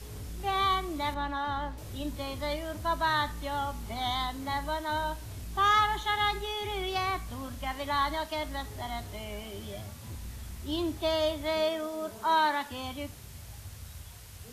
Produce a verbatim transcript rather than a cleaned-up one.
Benne van a intézőúr kabátja, benne van a páros aranygyűrűje, turkevi lánya kedves szeretője. Intéző úr, arra kérjük,